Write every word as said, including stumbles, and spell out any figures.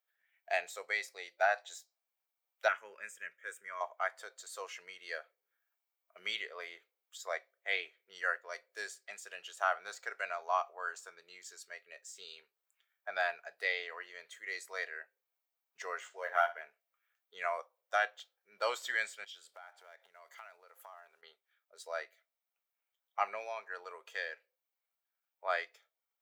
And so basically that just, that whole incident pissed me off. I took to social media immediately, just like, hey, New York, like, this incident just happened. This could have been a lot worse than the news is making it seem. And then a day or even two days later, George Floyd happened. You know, that, those two incidents just back to back, you know, it kind of lit a fire into me. I was like, I'm no longer a little kid. Like,